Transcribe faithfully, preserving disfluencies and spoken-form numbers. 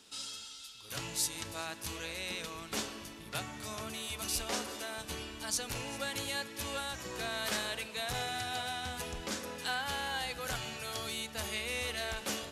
Gurang sipatureon ibako ni bangsota asamu baniat tuakan adengga ay gorang no itahera